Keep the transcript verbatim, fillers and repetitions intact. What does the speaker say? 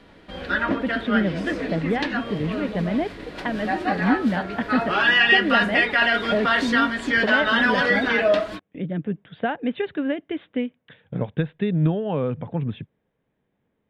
Petit souvenir de Stadia, c'est de jouer avec la manette Amazon Luna. Et un peu de tout ça. Messieurs, est-ce que vous avez testé? Alors testé, non. Euh, par contre, je me suis